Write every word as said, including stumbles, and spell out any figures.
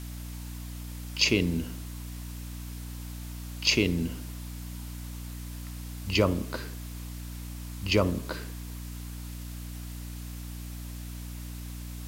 chin, chin, junk, junk.